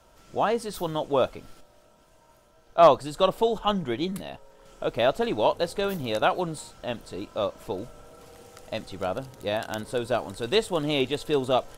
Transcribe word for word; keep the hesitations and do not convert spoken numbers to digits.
Why is this one not working? Oh, because it's got a full hundred in there. Okay, I'll tell you what. Let's go in here. That one's empty. Uh, full. Empty, rather. Yeah, and so's that one. So this one here just fills up